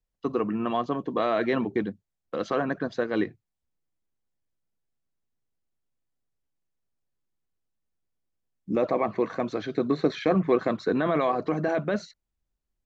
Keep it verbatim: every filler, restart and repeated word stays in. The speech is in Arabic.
تضرب لان معظمها تبقى اجانب وكده، فالاسعار هناك نفسها غاليه. لا طبعا فوق الخمسه، عشان تتبسط في الشرم فوق الخمسه، انما لو هتروح دهب بس